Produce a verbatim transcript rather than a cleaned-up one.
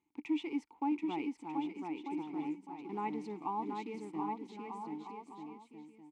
Patricia is quite Patricia right, is quite right, right, right, and I deserve all that she has said.